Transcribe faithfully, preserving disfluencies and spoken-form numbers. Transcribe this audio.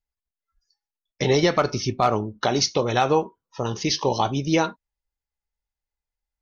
En ella participaron Calixto Velado, Francisco Gavidia.